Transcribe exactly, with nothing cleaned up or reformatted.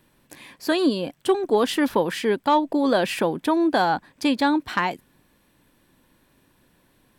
所以中国是否是高估了手中的这张牌？